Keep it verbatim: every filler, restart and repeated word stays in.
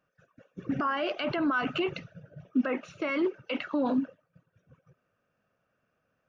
Buy at a market but sell at home.